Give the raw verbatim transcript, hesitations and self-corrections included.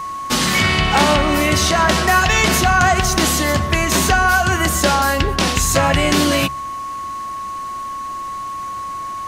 I wish I'd never touched the surface of the sun. Suddenly